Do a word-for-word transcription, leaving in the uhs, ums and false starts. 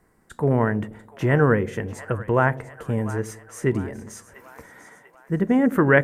scorned generations of black Kansas Cityans. The demand for